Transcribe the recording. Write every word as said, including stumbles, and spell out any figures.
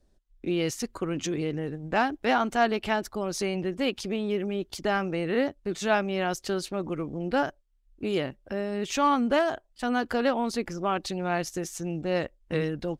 üyesi, kurucu üyelerinden ve Antalya Kent Konseyi'nde de iki bin yirmi ikiden beri Kültürel Miras Çalışma Grubu'nda üye. Ee, şu anda Çanakkale on sekiz Mart Üniversitesi'nde e, doktor